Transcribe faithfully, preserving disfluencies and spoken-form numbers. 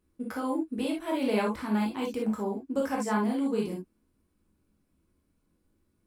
खौ बे फारिलाइयाव थानाय आइटेमखौ बोखारजानो लुबैदों।